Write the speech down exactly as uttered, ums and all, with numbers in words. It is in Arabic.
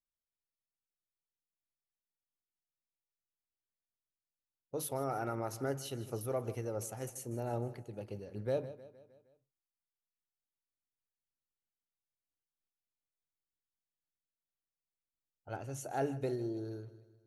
بص، هو انا انا ما سمعتش الفزوره قبل كده، بس احس ان انا ممكن تبقى كده الباب. على اساس قلب ال